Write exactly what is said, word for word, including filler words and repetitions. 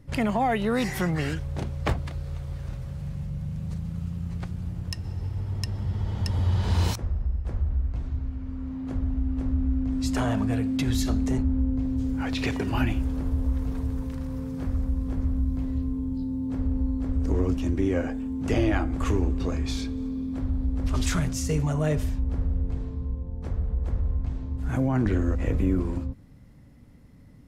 f***ing hard. You're in for me. It's time. I gotta do something. How'd you get the money? The world can be a damn cruel place. I'm trying to save my life. I wonder, have you